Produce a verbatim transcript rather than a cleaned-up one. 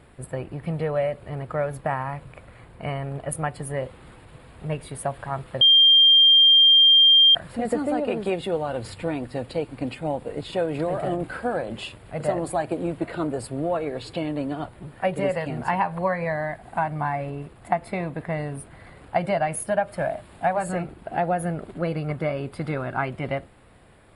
is that you can do it and it grows back, and as much as it makes you self-confident. So it sounds like it gives you a lot of strength to have taken control, but it shows your own courage. I it's did. almost like it, you've become this warrior standing up. I did, and I have warrior on my tattoo because I did. I stood up to it. I wasn't, I wasn't waiting a day to do it. I did it